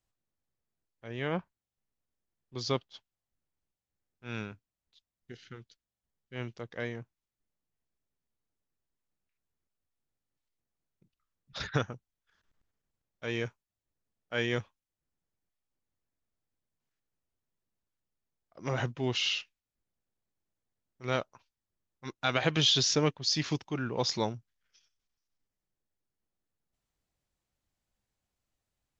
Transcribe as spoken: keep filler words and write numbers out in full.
ايوه بالظبط. امم. فهمت. فهمتك ايوه. ايوه. ايوه. ما بحبوش. لا، انا ما بحبش السمك والسي فود كله اصلا.